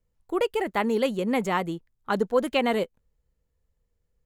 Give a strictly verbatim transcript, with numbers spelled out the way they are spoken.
குடிக்கிற தண்ணில என்ன ஜாதி? அது பொதுக் கிணறு.